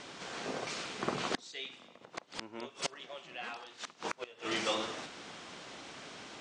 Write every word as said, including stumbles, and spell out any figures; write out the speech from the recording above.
safe. Mm-hmm. three hundred hours before you have to rebuild it.